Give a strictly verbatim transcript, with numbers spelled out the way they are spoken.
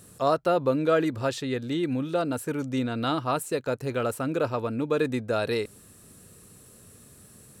ಆತ ಬಂಗಾಳಿ ಭಾಷೆಯಲ್ಲಿ ಮುಲ್ಲಾ ನಸೀರುದ್ದೀನನ ಹಾಸ್ಯ ಕಥೆಗಳ ಸಂಗ್ರಹವನ್ನು ಬರೆದಿದ್ದಾರೆ.